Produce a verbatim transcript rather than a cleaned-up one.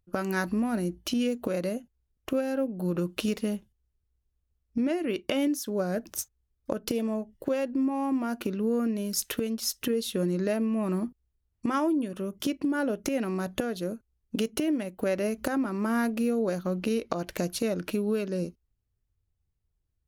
pa ngat moni tye kwede twero gudo kite. Mary Ainsworth otimo kwed mo ma kilwongo ni Strange Situation i leb munu ma onyuto kit ma lutino matoco gitime kwede ka mamagi owekogi ot kacel ki wele.